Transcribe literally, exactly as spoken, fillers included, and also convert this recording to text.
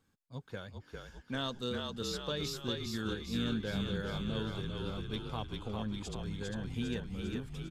Okay. Okay. Now the now the, the space the that you're in down there, I know that uh, Big Papa Corn used to be there, and he had moved.